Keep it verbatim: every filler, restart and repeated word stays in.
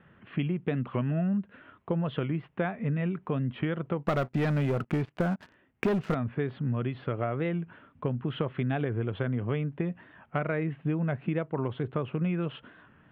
Philippe Entremont como solista en el concierto para piano y orquesta que el francés Maurice Ravel compuso a finales de los años veinte a raíz de una gira por los Estados Unidos